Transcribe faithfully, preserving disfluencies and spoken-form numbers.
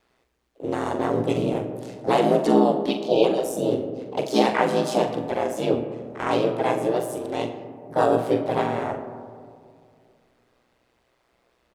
Na, na Hungria. Lá é muito pequeno, assim. Aqui a, a gente é do Brasil, aí o Brasil, assim, né? Igual eu fui pra